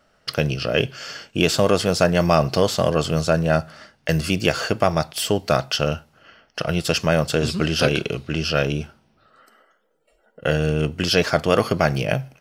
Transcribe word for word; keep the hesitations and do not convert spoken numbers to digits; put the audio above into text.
niżej. I są rozwiązania Manto, są rozwiązania Nvidia, chyba Matsuda, czy, czy oni coś mają, co jest mhm, bliżej, tak. bliżej, yy, bliżej hardware'u? Chyba nie.